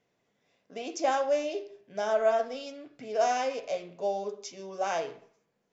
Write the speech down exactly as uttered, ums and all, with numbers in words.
Li Jiawei Naraina Pillai and Goh Chiew Lye